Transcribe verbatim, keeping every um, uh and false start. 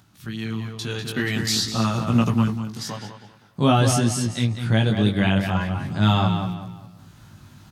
for you to experience uh, another win at this level? Well, this is incredibly gratifying. Um,